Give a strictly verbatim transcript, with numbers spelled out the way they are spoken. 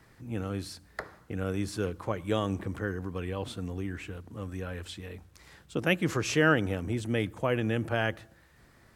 You know, he's, you know, he's uh, quite young compared to everybody else in the leadership of the I F C A. So thank you for sharing him. He's made quite an impact